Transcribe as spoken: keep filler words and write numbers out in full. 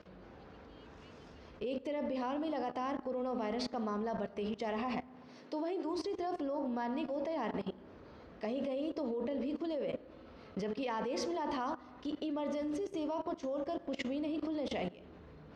एक तरफ बिहार में लगातार कोरोना वायरस का मामला बढ़ते ही जा रहा है, तो वहीं दूसरी तरफ लोग मानने को तैयार नहीं। कहीं कहीं तो होटल भी खुले हुए, जबकि आदेश मिला था कि इमरजेंसी सेवा को छोड़कर कुछ भी नहीं खुलना चाहिए।